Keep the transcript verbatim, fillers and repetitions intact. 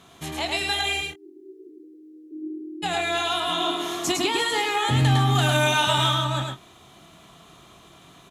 Everybody together.